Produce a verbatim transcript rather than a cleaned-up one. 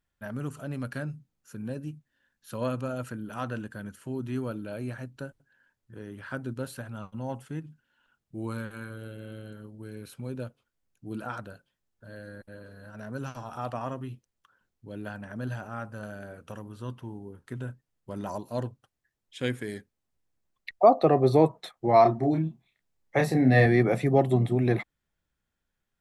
نعمله في أي مكان في النادي، سواء بقى في القعدة اللي كانت فوق دي ولا أي حتة. إيه، يحدد بس احنا هنقعد فين و... واسمه ايه ده، والقعدة. آه، هنعملها قعدة عربي، ولا هنعملها قعدة ترابيزات وكده، ولا على الأرض؟ شايف ايه؟ اه، ترابيزات وعلى البول، بحيث ان بيبقى فيه برضه نزول